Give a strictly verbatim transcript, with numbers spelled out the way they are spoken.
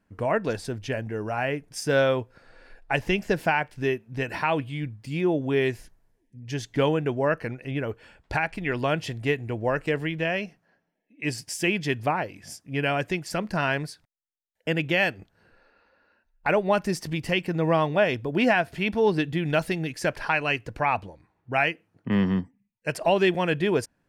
regardless of gender, right? So I think the fact that that how you deal with just going to work and, you know, packing your lunch and getting to work every day is sage advice. You know, I think sometimes, and again, I don't want this to be taken the wrong way, but we have people that do nothing except highlight the problem, right? Mm-hmm. That's all they want to do is